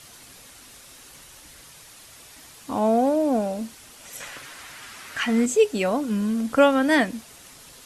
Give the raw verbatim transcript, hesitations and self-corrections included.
어, 간식이요? 음, 그러면은